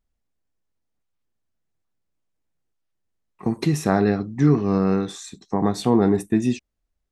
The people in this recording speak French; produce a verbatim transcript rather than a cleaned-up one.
Ok, ça a l'air dur, euh, cette formation d'anesthésie.